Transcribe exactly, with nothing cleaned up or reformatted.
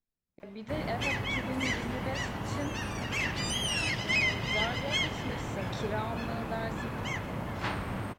Bir de evet iki bin yirmi beş için güzel bir geçmişsin. Kira mı dersin?